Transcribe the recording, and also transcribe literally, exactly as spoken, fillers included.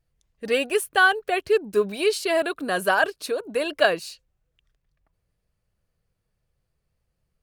ریگستان پیٹھٕ دُبیی شہرک نظارٕ چھ دلکش۔